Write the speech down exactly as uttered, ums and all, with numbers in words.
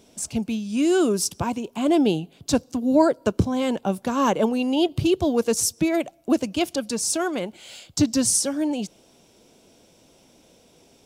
can be used by the enemy to thwart the plan of God. And we need people with a spirit, with a gift of discernment to discern these